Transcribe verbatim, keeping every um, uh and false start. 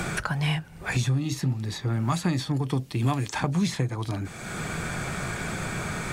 ですかね。非常にいい質問ですよね。まさにそのことって今までタブー視されたことなんです。